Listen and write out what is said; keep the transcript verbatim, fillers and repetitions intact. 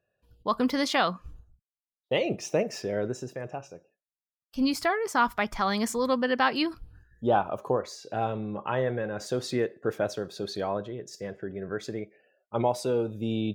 Welcome to the show. Thanks. Thanks, Sarah. This is fantastic. Can you start us off by telling us a little bit about you? Yeah, of course. Um, I am an associate professor of sociology at Stanford University. I'm also the